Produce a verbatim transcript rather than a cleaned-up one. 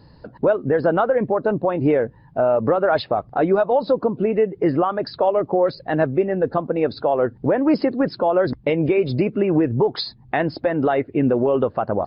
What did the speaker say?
Well, there's another important point here, uh, Brother Ashfaq. Uh, you have also completed Islamic Scholar course and have been in the company of scholars. When we sit with scholars, engage deeply with books and spend life in the world of fatwa.